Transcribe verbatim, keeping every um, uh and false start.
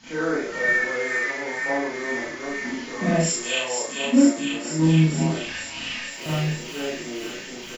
Cherry, by the way, is a little smaller room at the grocery store. Yes.